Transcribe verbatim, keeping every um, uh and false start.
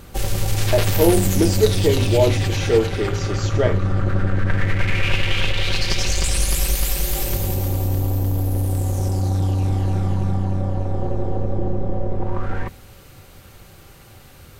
At home, Mister King wants to showcase his strength.